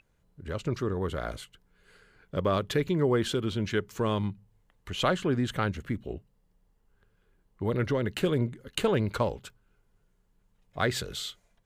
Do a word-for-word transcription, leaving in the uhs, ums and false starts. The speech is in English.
Justin Trudeau was asked about taking away citizenship from precisely these kinds of people who want to join a killing, a killing cult, ISIS,